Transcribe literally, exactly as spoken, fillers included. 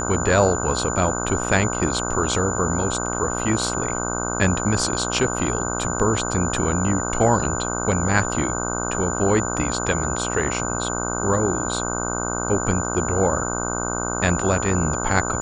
Waddell was about to thank his preserver most profusely, and Missus Chiffield to burst into a new torrent when Matthew, to avoid these demonstrations, rose, opened the door, and let in the pack of